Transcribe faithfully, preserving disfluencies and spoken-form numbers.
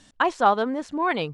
I saw them this morning.